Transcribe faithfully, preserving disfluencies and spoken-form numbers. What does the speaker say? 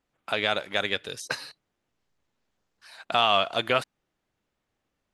I gotta gotta get this. Uh, Augusta.